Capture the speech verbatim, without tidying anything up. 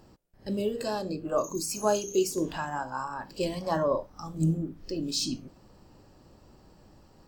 America နေပြီးတော့အခုစီးပွားရေးပိတ်ဆို့ထားတာကတကယ်တမ်းကျတော့အောင်မြင်မှုသိမရှိဘူး